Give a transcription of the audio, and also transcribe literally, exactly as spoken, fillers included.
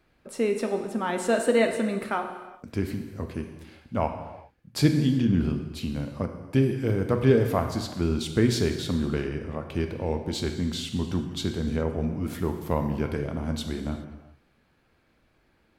til, til rummet til mig, så, så det er altså min krav. Det er fint, okay. Nå, til den egentlige nyhed, Tina, og det, øh, der bliver jeg faktisk ved SpaceX, som jo lagde raket- og besætningsmodul til den her rumudflugt for milliardæren og hans venner.